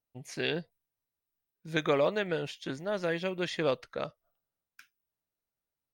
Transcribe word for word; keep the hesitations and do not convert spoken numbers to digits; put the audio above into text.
"Wygolony mężczyzna zajrzał do środka."